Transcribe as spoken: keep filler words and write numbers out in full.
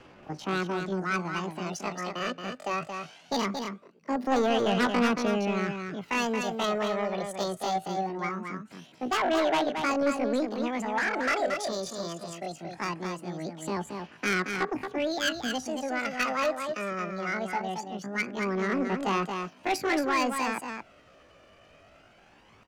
will travel and do a lot of events and stuff like that. But, uh, you know, you know, hopefully you're, you're helping out your, uh, your friends, your family, everybody staying safe and doing well. So, with that, we're going to get ready to Cloud News of the Week, and there was a lot of money that changed hands this week from Cloud News of the Week. So, uh, a couple free acquisitions we want to highlight. Um, you know, obviously there's, there's a lot going on, but uh, first one was... Uh,